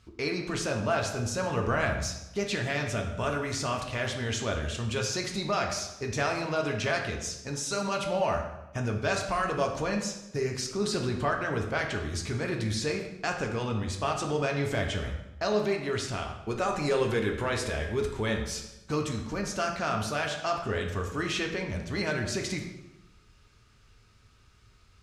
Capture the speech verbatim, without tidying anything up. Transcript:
eighty percent less than similar brands. Get your hands on buttery soft cashmere sweaters from just sixty bucks, Italian leather jackets, and so much more. And the best part about Quince, they exclusively partner with factories committed to safe, ethical, and responsible manufacturing. Elevate your style without the elevated price tag with Quince. Go to quince.com slash upgrade for free shipping and three hundred sixty...